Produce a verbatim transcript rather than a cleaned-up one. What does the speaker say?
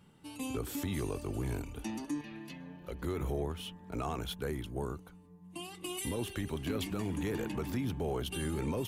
the feel of the wind, a good horse, an honest day's work. Most people just don't get it, but these boys do, and most